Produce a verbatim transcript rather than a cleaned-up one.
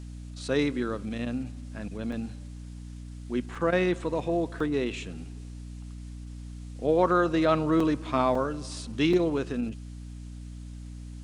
Savior of men and women, we pray for the whole creation. Order the unruly powers, deal with injustice,